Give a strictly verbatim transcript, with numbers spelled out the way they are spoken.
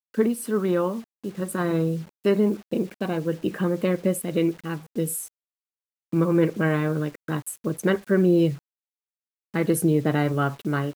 pretty surreal because I didn't think that I would become a therapist. I didn't have this moment where I was like, that's what's meant for me. I just knew that I loved my